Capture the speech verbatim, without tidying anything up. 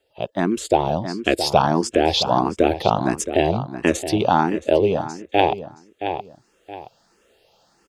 at M Styles at styles dash lounge dot com. That's M S T I L E S at